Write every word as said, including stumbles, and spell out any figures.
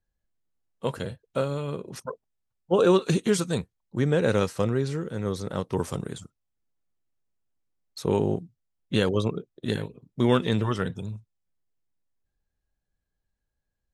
Okay. Uh, for- well, it was, here's the thing. We met at a fundraiser and it was an outdoor fundraiser. So yeah, it wasn't, yeah, we weren't indoors or anything.